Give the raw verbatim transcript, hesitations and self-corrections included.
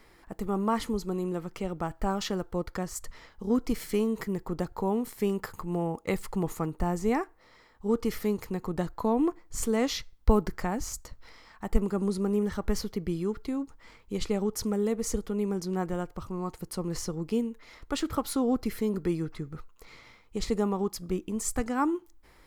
אתם ממש מוזמנים לבקר באתר של הפודקאסט רותי פינק נקודה קום, פינק כמו F כמו פנטזיה, רותי פינק נקודה קום סלש פודקאסט. אתם גם מוזמנים לחפש אותי ביוטיוב, יש לי ערוץ מלא בסרטונים על תזונה דלת פחמימות וצום לסירוגין, פשוט חפשו רותי פינק ביוטיוב. יש לי גם ערוץ באינסטגרם,